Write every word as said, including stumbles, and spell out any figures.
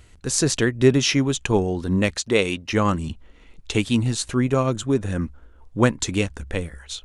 The sister did as she was told, and next day Johnny, taking his three dogs with him, went to get the pears.